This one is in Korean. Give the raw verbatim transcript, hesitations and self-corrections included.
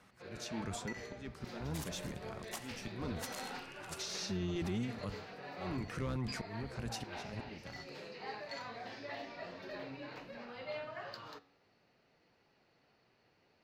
가르침으로서는 도저히 불가능한 것입니다. 이 주님은 확실히 어떤 그러한 교훈을 가르치는 것이 아닙니다.